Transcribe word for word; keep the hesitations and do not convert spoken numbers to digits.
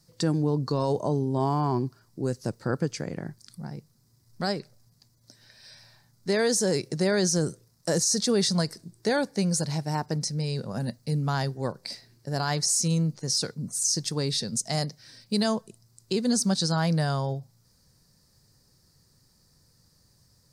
victim will go along with the perpetrator. Right, right. There is a there is a, a situation like there are things that have happened to me when, in my work that I've seen this certain situations, and you know, even as much as I know